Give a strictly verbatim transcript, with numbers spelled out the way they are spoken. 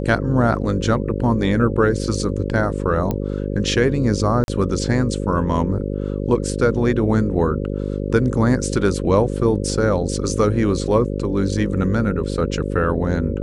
Captain Ratlin jumped upon the inner braces of the taffrail, and shading his eyes with his hands for a moment, looked steadily to windward, then glanced at his well-filled sails as though he was loath to lose even a minute of such a fair wind.